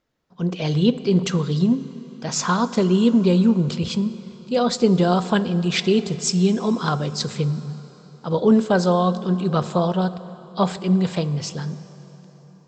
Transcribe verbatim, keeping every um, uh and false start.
Und er lebt in Turin das harte Leben der Jugendlichen, die aus den Dörfern in die Städte ziehen, um Arbeit zu finden, aber unversorgt und überfordert, oft im Gefängnis landen.